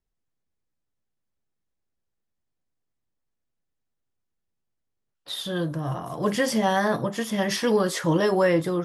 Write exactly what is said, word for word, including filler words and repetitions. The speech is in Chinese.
是的，我之前我之前试过的球类，我也就